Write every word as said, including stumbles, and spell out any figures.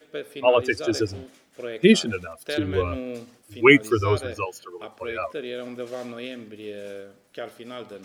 Politics just isn't patient enough to uh, wait for those results to really play out.